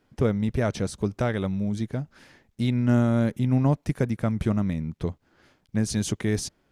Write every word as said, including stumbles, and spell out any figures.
mi piace ascoltare la musica in, in un'ottica di campionamento, nel senso che